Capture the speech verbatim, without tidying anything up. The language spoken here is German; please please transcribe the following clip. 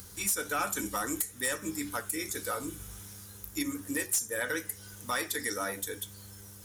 Dieser Datenbank werden die Pakete dann im Netzwerk weitergeleitet.